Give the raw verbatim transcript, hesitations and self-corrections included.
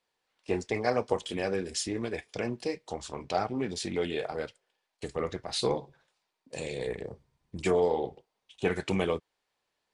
que él tenga la oportunidad de decirme de frente, confrontarlo y decirle, oye, a ver, ¿qué fue lo que pasó? Eh, yo quiero que tú me lo